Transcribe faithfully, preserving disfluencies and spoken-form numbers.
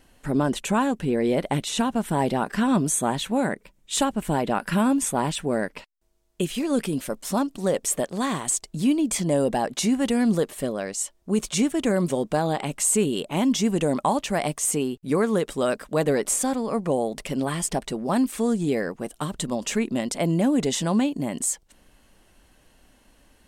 per month trial period at shopify.com slash work. Shopify.com slash work. If you're looking for plump lips that last, you need to know about Juvederm lip fillers. With Juvederm Volbella X C and Juvederm Ultra X C, your lip look, whether it's subtle or bold, can last up to one full year with optimal treatment and no additional maintenance.